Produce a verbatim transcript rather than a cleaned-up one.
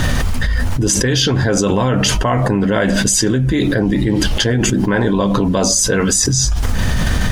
The station has a large park and ride facility and the interchange with many local bus services.